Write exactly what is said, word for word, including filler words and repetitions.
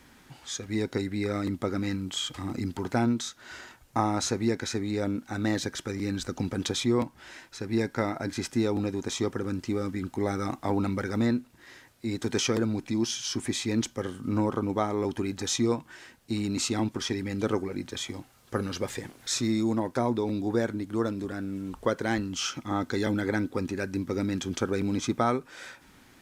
sabia que hi havia impagaments eh, importants, Uh, sabia que s'havien emès expedients de compensació, sabia que existia una dotació preventiva vinculada a un embargament i tot això eren motius suficients per no renovar l'autorització i iniciar un procediment de regularització, però no es va fer. Si un alcalde o un govern ignoren durant quatre anys uh, que hi ha una gran quantitat d'impagaments a un servei municipal,